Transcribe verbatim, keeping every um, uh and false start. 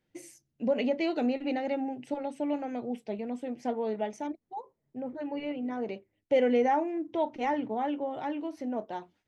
Bueno, ya te digo que a mí el vinagre mu- solo, solo no me gusta. Yo no soy, salvo el balsámico, no soy muy de vinagre, pero le da un toque, algo, algo, algo se nota.